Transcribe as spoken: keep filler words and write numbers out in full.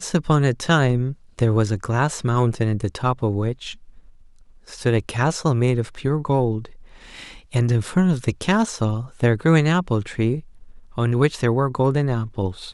Once upon a time, there was a glass mountain at the top of which stood a castle made of pure gold, and in front of the castle there grew an apple tree on which there were golden apples.